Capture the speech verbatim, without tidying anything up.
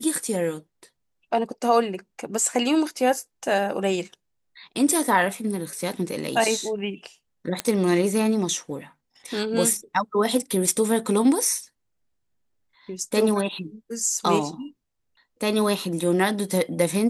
دي اختيارات. انا كنت هقول لك بس خليهم اختيارات آه، قليله. انت هتعرفي من الاختيارات، ما طيب تقلقيش. قولي لوحة الموناليزا يعني مشهورة. لي. بصي، أول واحد كريستوفر كولومبوس. تاني كريستوفر واحد كولومبوس اه ماشي. تاني واحد ليوناردو دا- دافنشي.